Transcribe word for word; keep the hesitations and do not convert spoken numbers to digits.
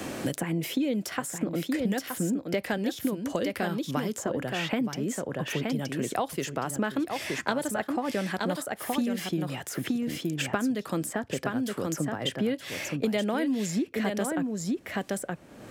Mit seinen vielen Tasten und vielen Knöpfen, und der kann nicht nur Polka, Walzer oder Shanties, obwohl die natürlich auch viel Spaß machen, aber das Akkordeon hat noch viel, viel mehr zu bieten. Spannende Konzertliteratur zum Beispiel. In der neuen Musik hat das Akkordeon